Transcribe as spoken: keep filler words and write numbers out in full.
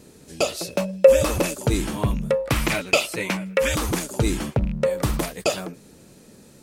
We home, gotta say, we everybody come.